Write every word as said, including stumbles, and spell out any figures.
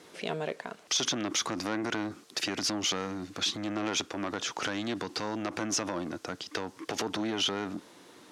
i Amerykanów. Przy czym na przykład Węgry twierdzą, że właśnie nie należy pomagać Ukrainie, bo to napędza wojnę, tak? I to powoduje, że